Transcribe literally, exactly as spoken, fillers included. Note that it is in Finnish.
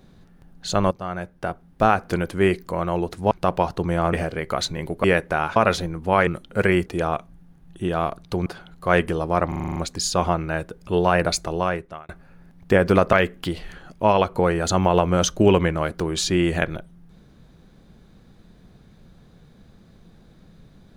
Sanotaan, että päättynyt viikko on ollut tapahtumia viherrikas, niin kuin tietää varsin vain riit ja, ja tunt kaikilla varmasti sahanneet laidasta laitaan. Tietyllä kaikki alkoi ja samalla myös kulminoitui siihen